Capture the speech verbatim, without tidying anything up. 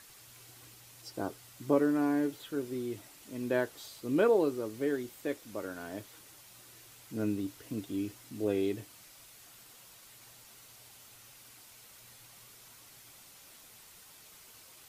It's got butter knives for the index. The middle is a very thick butter knife. And then the pinky blade.